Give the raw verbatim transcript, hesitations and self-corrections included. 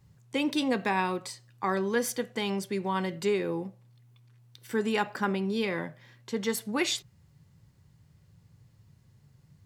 thinking about our list of things we want to do for the upcoming year, to just wish